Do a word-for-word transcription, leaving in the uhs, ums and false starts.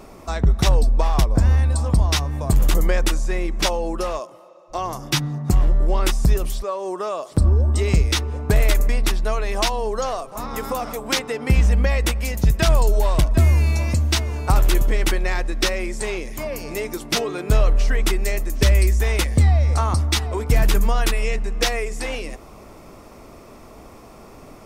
Like a coke baller. Man, it's a motherfucker. Promethazine pulled up. Uh, one sip slowed up. Yeah, bad bitches know they hold up. You fucking with that means it mad to get your dough up. I've been pimping at the day's end. Niggas pulling up, tricking at the day's end. Uh, we got the money at the day's end.